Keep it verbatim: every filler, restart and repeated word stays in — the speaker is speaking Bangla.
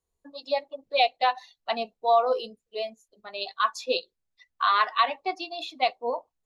মিডিয়ার কিন্তু একটা মানে বড় ইনফ্লুয়েন্স মানে আছে। আর আরেকটা জিনিস দেখো